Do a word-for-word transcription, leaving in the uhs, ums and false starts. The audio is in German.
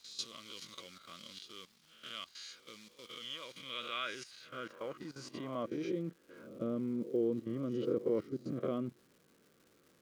angreifen kann. Und äh, ja, ähm, bei mir auf dem Radar ist halt auch dieses Thema Phishing ähm, und wie man sich davor schützen kann.